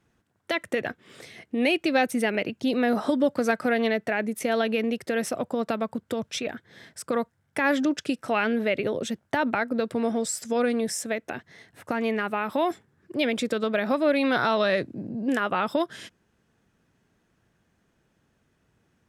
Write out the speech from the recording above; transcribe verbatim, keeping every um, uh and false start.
Tak teda, nativáci z Ameriky majú hlboko zakorenené tradície a legendy, ktoré sa okolo tabaku točia. Skoro každúčky klan veril, že tabak dopomohol stvoreniu sveta. V klane Navajo, neviem, či to dobre hovorím, ale Navajo,